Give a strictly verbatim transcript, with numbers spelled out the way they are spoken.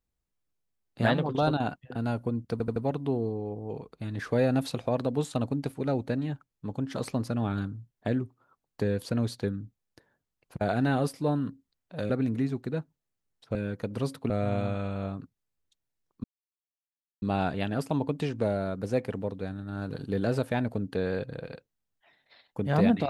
يا مع اني عم كنت والله شاطر انا فيها. انا كنت برضو يعني شويه نفس الحوار ده. بص انا كنت في اولى وتانية، ما كنتش اصلا ثانوي عام حلو، كنت في ثانوي ستيم. فانا اصلا آه، لا بالانجليزي وكده، فكانت دراستي اه. كلها ما يعني اصلا ما كنتش ب- بذاكر برضو يعني. انا للاسف يعني كنت يا كنت عم انت يعني